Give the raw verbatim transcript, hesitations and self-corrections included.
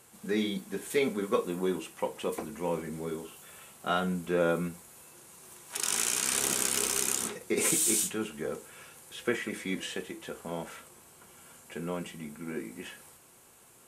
the the thing, we've got the wheels propped up, the driving wheels, and um, it, it does go, especially if you set it to half, to ninety degrees.